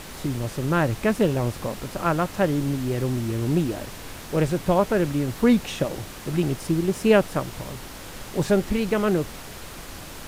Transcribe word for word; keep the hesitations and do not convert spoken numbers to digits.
synas och märkas i det landskapet. Så alla tar in mer och mer och mer. Och resultatet det blir en freakshow. Det blir inget civiliserat samtal. Och sen triggar man upp